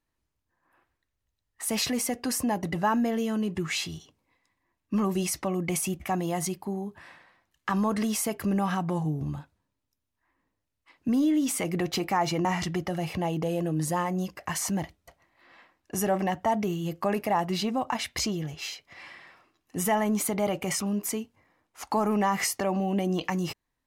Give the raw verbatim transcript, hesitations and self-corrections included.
Sešly se tu snad dva miliony duší. Mluví spolu desítkami jazyků a modlí se k mnoha bohům. Mýlí se, kdo čeká, že na hřbitovech najde jenom zánik a smrt. Zrovna tady je kolikrát živo až příliš. Zeleň se dere ke slunci, v korunách stromů není ani